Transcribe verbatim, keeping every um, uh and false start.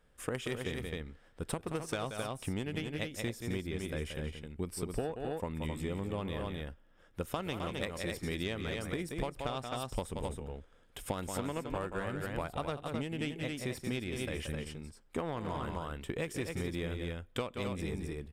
Fresh, Fresh F M, F M, the top, the of the, top South, of the South Community, Community Access, Access Media, Media Station, Station, with support, with support from, from New Zealand On Air. The funding, the funding of Access, Access Media makes these podcasts, podcasts possible. possible. To find, find similar, similar programs, programs by other Community, community Access, Access Media, Media Stations, stations, go online, online to access media dot n z.